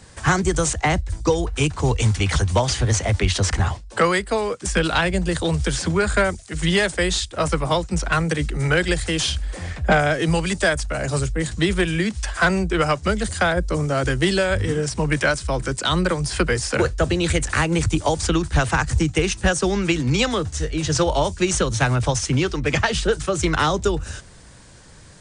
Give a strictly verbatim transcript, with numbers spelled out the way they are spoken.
Habt ihr das App GoEco entwickelt? Was für eine App ist das genau? GoEco soll eigentlich untersuchen, wie fest also Verhaltensänderung möglich ist äh, im Mobilitätsbereich. Also sprich, wie viele Leute haben überhaupt die Möglichkeit und auch den Willen, ihr Mobilitätsverhalten zu ändern und zu verbessern. Gut, da bin ich jetzt eigentlich die absolut perfekte Testperson, weil niemand ist so angewiesen oder sagen wir fasziniert und begeistert von seinem Auto.